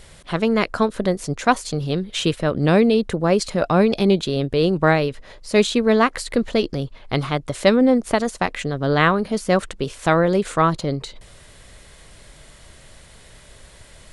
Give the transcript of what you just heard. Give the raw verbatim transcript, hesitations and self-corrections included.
Having that confidence and trust in him, she felt no need to waste her own energy in being brave, so she relaxed completely and had the feminine satisfaction of allowing herself to be thoroughly frightened.